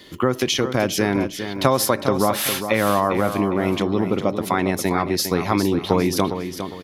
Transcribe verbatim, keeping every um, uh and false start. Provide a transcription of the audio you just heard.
growth that Shopad's in. Tell us like the rough A R R revenue range, a little bit about the financing, obviously, how many employees don't